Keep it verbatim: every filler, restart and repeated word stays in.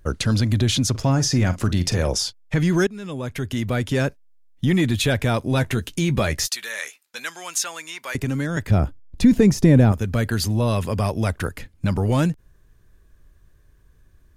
Our terms and conditions apply. See app for details. Have you ridden an electric e-bike yet? You need to check out Lectric E-Bikes today, the number one selling e-bike in America. Two things stand out that bikers love about Lectric. Number one,